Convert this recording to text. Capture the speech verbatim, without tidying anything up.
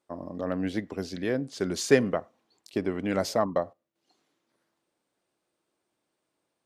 dans dans la musique brésilienne, c'est le semba, qui est devenu la samba.